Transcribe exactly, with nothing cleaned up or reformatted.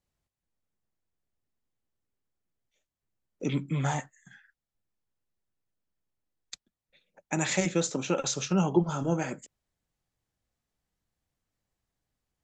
ما انا خايف يا اسطى، برشلونه اصل برشلونه هجومها مرعب.